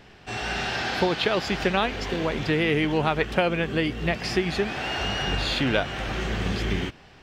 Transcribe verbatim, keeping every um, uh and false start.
For Chelsea tonight, still waiting to hear who will have it permanently next season. Schüller.